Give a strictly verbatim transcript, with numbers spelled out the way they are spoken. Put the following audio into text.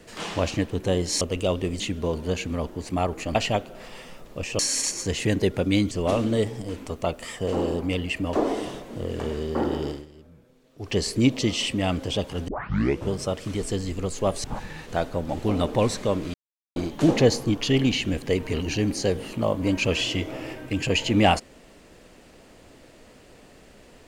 Właśnie tutaj z strategii audiowizji, bo w zeszłym roku zmarł ksiądz Asiak, ośrodek ze świętej pamięci wizualny, to tak e, mieliśmy e, uczestniczyć. Miałem też akredytację z archidiecezji wrocławskiej, taką ogólnopolską i, i uczestniczyliśmy w tej pielgrzymce w no, większości, większości miast.